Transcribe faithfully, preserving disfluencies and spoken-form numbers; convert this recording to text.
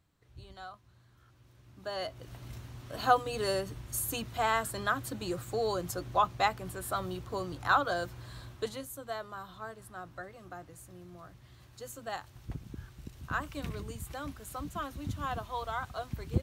you know, but help me to see past and not to be a fool and to walk back into something you pulled me out of, but just so that my heart is not burdened by this anymore, just so that I can release them, because sometimes we try to hold our unforgiveness